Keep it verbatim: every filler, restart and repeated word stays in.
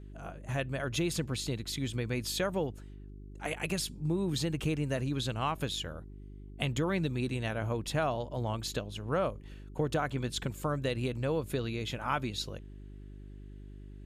uh, had, or Jason Burstyn, excuse me, made several, I, I guess, moves indicating that he was an officer, and during the meeting at a hotel along Stelzer Road. Court documents confirmed that he had no affiliation, obviously,